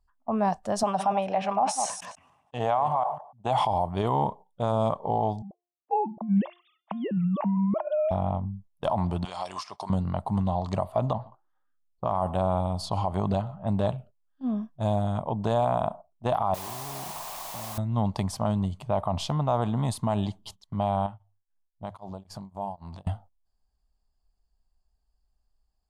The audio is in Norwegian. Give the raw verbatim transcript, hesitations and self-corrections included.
å møte sånne familier som oss? Ja, det har vi jo, og det anbudet vi har i Oslo kommune med kommunal gravferd, da, så, er det, så har vi jo det en del. Mm. Og det, det er jo noen ting som er unike der kanskje, men det er veldig mye som er likt med, jeg kaller det liksom vanlig